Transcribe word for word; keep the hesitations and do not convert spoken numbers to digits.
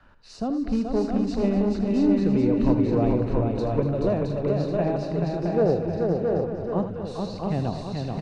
Some people can stand easily upon the right foot when the left is fast as the wall. Others cannot.